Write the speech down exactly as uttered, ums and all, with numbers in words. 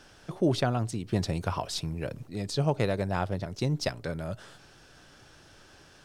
互相让自己变成一个好新人。也之后可以再跟大家分享。今天讲的呢，